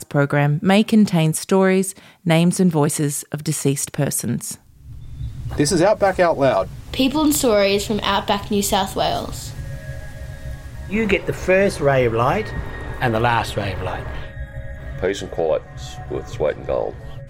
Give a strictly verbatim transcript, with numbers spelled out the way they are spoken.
program may contain stories, names and voices of deceased persons. This is Outback Out Loud. People and stories from Outback New South Wales. You get the first ray of light and the last ray of light. Peace and quiet worth its weight in gold.